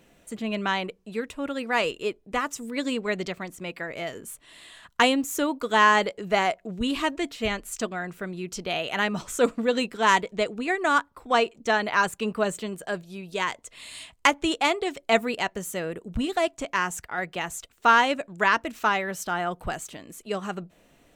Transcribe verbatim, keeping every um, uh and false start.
messaging in mind, you're totally right. It that's really where the difference maker is. I am so glad that we had the chance to learn from you today. And I'm also really glad that we are not quite done asking questions of you yet. At the end of every episode, we like to ask our guest five rapid fire style questions. You'll have a